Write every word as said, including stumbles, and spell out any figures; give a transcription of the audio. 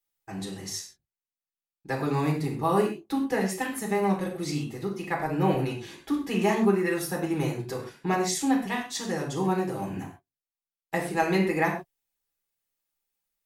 Angeles. Da quel momento in poi tutte le stanze vengono perquisite, tutti i capannoni, tutti gli angoli dello stabilimento, ma nessuna traccia della giovane donna. È finalmente grazie